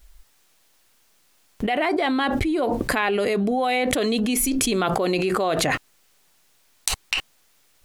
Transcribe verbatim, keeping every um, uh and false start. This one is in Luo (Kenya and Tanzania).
Daraja ma pi okalo e bwoye to nigi sitima koni gi kocha.